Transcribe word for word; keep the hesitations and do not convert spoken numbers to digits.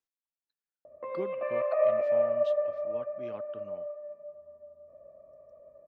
Good book informs of what we ought to know.